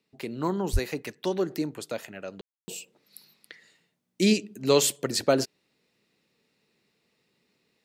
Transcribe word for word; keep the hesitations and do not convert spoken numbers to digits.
que no nos deja y que todo el tiempo está generando luz. Y los principales